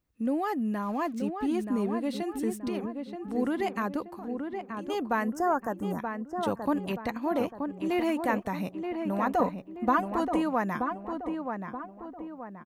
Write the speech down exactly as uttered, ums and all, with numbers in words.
ᱱᱚᱶᱟ ᱱᱟᱶᱟ ᱡᱤ P S navigation system ᱵᱩᱨᱩ ᱨᱮ ᱟᱫᱚᱜ ᱠᱷᱚᱱ ᱤᱧᱮ ᱵᱟᱧᱪᱟᱣ ᱟᱠᱟᱫᱤᱧᱟ ᱡᱚᱠᱷᱚᱱ ᱮᱴᱟᱜ ᱦᱚᱲᱮ ᱞᱟᱹᱲᱦᱟᱹᱭ ᱠᱟᱱ ᱛᱟᱦᱮᱸ ᱾ ᱱᱚᱶᱟ ᱫᱚ ᱵᱟᱝ ᱯᱟᱹᱛᱭᱟᱹᱣ ᱟᱱᱟᱜ ᱾